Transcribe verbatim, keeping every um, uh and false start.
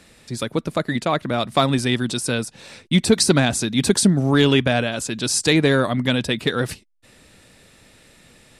He's like, what the fuck are you talking about? And finally, Xavier just says, you took some acid. You took some really bad acid. Just stay there. I'm going to take care of you.